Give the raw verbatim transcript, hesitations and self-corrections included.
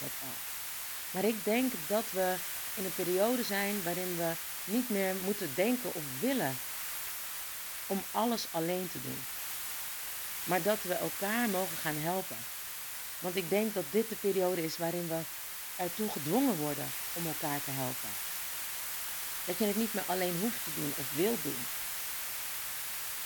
het af. Maar ik denk dat we in een periode zijn waarin we niet meer moeten denken of willen om alles alleen te doen. Maar dat we elkaar mogen gaan helpen. Want ik denk dat dit de periode is waarin we ertoe gedwongen worden om elkaar te helpen. Dat je het niet meer alleen hoeft te doen of wilt doen.